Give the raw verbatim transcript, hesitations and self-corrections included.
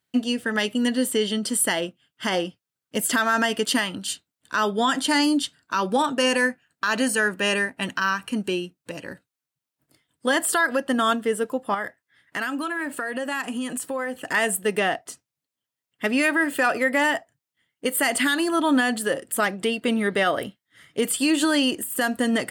Thank you for making the decision to say, hey, it's time I make a change. I want change. I want better. I deserve better, and I can be better. Let's start with the non-physical part, and I'm going to refer to that henceforth as the gut. Have you ever felt your gut? It's that tiny little nudge that's like deep in your belly. It's usually something that